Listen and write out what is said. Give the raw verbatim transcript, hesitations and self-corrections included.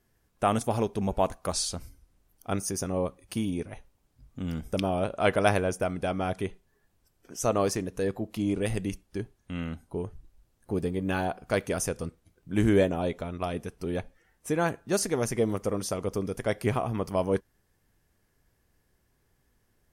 Tää on nyt vaan haluttu mopata kassa. Anssi sanoo kiire. Mm. Tämä on aika lähellä sitä, mitä mäkin sanoisin, että joku kiirehditty, mm. kun kuitenkin nämä kaikki asiat on lyhyen aikaan laitettu. Ja siinä jossakin vaiheessa Game of Thronesissa alkoi tuntua, että kaikki hahmot vaan voi